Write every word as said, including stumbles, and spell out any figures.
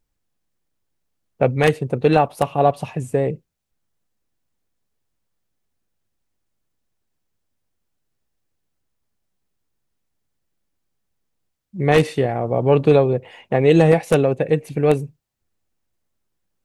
طب ماشي، انت بتقول لي العب صح، العب صح ازاي؟ ماشي يعني برضه لو، يعني ايه اللي هيحصل لو تقلت في الوزن؟